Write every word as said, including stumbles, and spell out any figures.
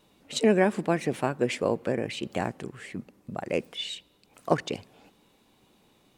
Scenograful poate să facă și operă, și teatru, și balet, și orice.